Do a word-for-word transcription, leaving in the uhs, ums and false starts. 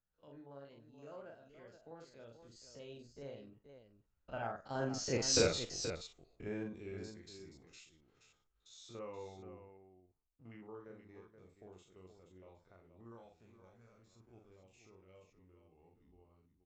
Obi-Wan and Yoda appear as Force Ghosts who save Din, but are unsuccessful. Successful. Din is extinguished. So we were going to get the Force Ghost that we all kind of, we were all thinking, like, yeah, it'd be so cool if they all showed up, you know, Obi-Wan,